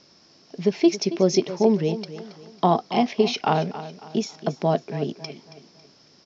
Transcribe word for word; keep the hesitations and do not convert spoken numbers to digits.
The fixed deposit home rate, or F H R, is a board rate.